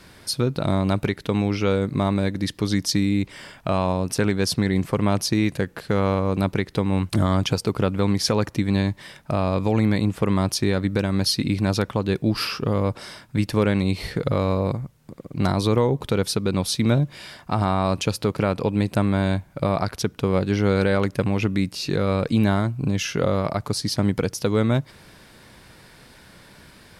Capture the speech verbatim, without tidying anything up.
svet a napriek tomu, že máme k dispozícii celý vesmír informácií, tak napriek tomu častokrát veľmi selektívne volíme informácie a vyberáme si ich na základe už vytvorených názorov, ktoré v sebe nosíme a častokrát odmietame akceptovať, že realita môže byť iná, než ako si sami predstavujeme.